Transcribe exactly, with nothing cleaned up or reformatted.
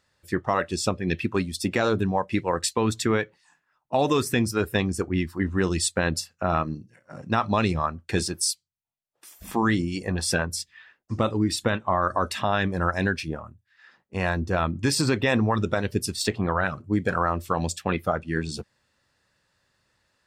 If your product is something that people use together, then more people are exposed to it. All those things are the things that we've we've really spent um, uh, not money on because it's free in a sense, but we've spent our our time and our energy on. And um, this is, again, one of the benefits of sticking around. We've been around for almost twenty-five years as a